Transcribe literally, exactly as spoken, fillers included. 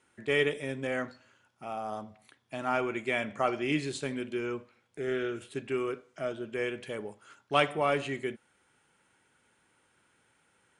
data in there. Um, and I would, again, probably the easiest thing to do is to do it as a data table. Likewise, you could